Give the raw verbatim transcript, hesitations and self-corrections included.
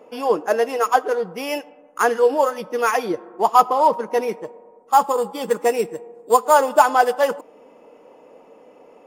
الذين عزلوا الدين عن الأمور الاجتماعية وحصروه في الكنيسة، حصروا الدين في الكنيسة وقالوا دع ما لقيصر